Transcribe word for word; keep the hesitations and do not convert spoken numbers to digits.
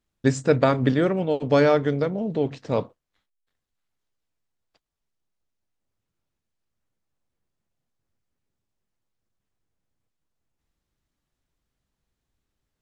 Liste ben biliyorum onu, o bayağı gündem oldu o kitap.